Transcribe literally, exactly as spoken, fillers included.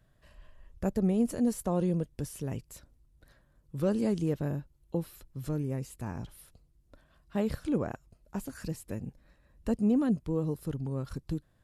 dat 'n mens in 'n stadium moet besluit, wil jy lewe of wil jy sterf? Hy glo, as 'n Christen, dat niemand bo hul vermoë getoet